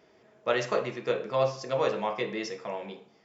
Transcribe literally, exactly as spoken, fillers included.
but it's quite difficult because Singapore is a market based economy